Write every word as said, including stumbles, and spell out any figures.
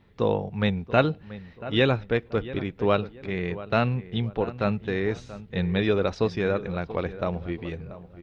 mental y el aspecto espiritual que tan importante es en medio de la sociedad en la cual estamos viviendo.